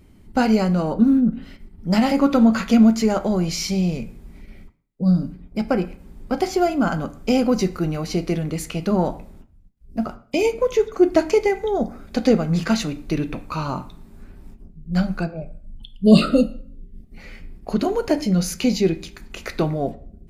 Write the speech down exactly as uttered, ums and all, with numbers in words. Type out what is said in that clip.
ぱりあの、うん、習い事も掛け持ちが多いし、うん、やっぱり私は今あの英語塾に教えてるんですけど、なんか英語塾だけでも例えばに箇所行ってるとか、なんかね、もう子供たちのスケジュール聞く聞くともう